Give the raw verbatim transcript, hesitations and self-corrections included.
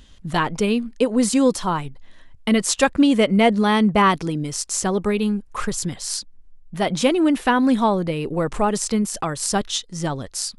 That day, it was Yuletide, and it struck me that Ned Land badly missed celebrating Christmas. That genuine family holiday where Protestants are such zealots.